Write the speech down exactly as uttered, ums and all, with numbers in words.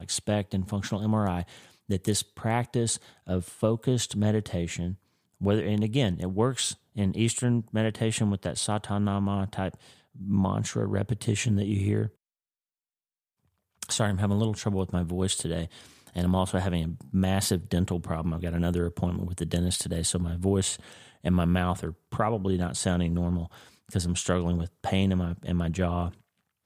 like SPECT and functional M R I, that this practice of focused meditation, whether, and again, it works in Eastern meditation with that Satanama type mantra repetition that you hear. Sorry, I'm having a little trouble with my voice today, and I'm also having a massive dental problem. I've got another appointment with the dentist today, so my voice and my mouth are probably not sounding normal because I'm struggling with pain in my in my jaw